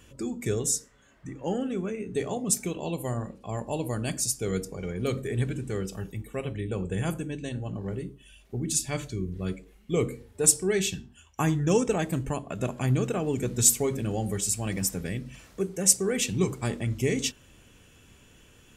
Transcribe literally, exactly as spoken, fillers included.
Two kills. The only way they almost killed all of our, our all of our Nexus turrets, by the way. Look, the inhibitor turrets are incredibly low. They have the mid lane one already, but we just have to like look, desperation. I know that I can pro that I know that I will get destroyed in a one versus one against the Vayne, but desperation. Look, I engage.